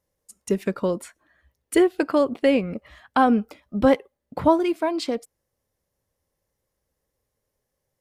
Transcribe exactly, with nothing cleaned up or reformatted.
difficult, difficult thing. Um, but quality friendships